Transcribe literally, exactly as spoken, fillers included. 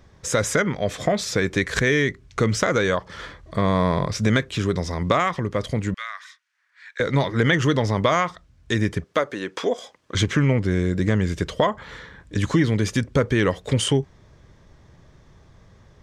SACEM, en France, ça a été créé comme ça d'ailleurs. Euh, c'est des mecs qui jouaient dans un bar, le patron du bar... Euh, non, les mecs jouaient dans un bar et n'étaient pas payés pour. J'ai plus le nom des, des gars, mais ils étaient trois. Et du coup, ils ont décidé de pas payer leur conso.